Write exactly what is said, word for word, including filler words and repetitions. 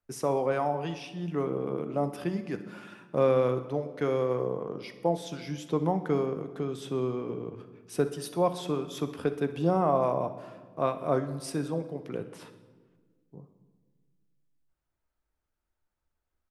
Ça aurait enrichi le l'intrigue, heu, donc heu, je pense justement que que ce cette histoire se se prêtait bien à à à une saison complète.